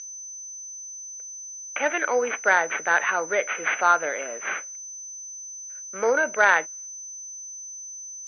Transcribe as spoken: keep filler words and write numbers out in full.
Kevin always brags about how rich his father is. Mona brags